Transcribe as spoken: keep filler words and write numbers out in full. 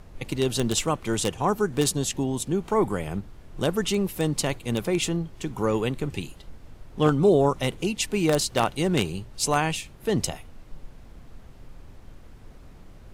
Executives and disruptors at Harvard Business School's new program, Leveraging FinTech Innovation to Grow and Compete. Learn more at hbs.me slash fintech.